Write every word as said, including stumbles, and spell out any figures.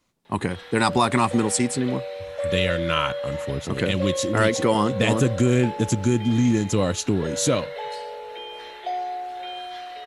Okay. They're not blocking off middle seats anymore? They are not, unfortunately. Okay. And which, All right, which, go on. That's go on. a good that's a good lead into our story. So